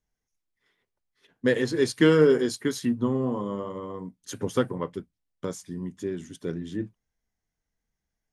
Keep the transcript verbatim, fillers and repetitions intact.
Mais est-ce est-ce que, est-ce que sinon, euh, c'est pour ça qu'on va peut-être pas se limiter juste à l'Égypte.